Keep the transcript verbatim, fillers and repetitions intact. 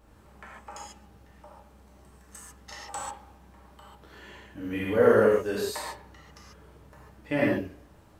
And beware of this pin